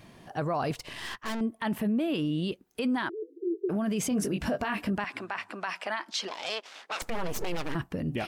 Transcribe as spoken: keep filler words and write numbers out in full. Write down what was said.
arrived. And and for me, in that, one of these things that we put back and back and back and back, and actually, let's be honest, may never happen. Yeah.